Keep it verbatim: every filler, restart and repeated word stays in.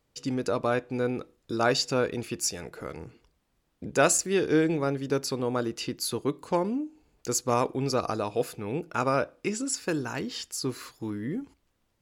die Mitarbeitenden leichter infizieren können. Dass wir irgendwann wieder zur Normalität zurückkommen, das war unser aller Hoffnung, aber ist es vielleicht zu früh?